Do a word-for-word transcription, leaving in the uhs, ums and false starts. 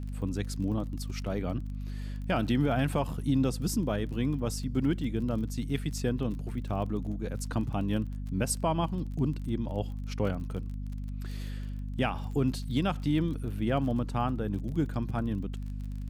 von sechs Monaten zu steigern. Ja, indem wir einfach ihnen das Wissen beibringen, was sie benötigen, damit sie effiziente und profitable Google Ads-Kampagnen messbar machen und eben auch steuern können. Ja, und je nachdem, wer momentan deine Google-Kampagnen bet-